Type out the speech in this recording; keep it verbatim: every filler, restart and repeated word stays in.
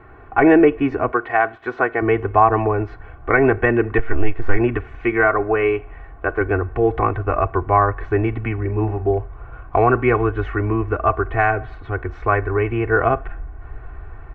I'm going to make these upper tabs just like I made the bottom ones, but I'm going to bend them differently because I need to figure out a way that they're going to bolt onto the upper bar because they need to be removable. I want to be able to just remove the upper tabs so I could slide the radiator up.